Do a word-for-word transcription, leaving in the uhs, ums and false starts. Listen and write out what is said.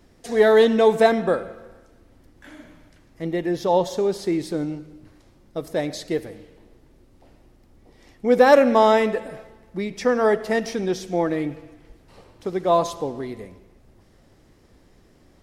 We are in November, and it is also a season of Thanksgiving. With that in mind, we turn our attention this morning to the gospel reading.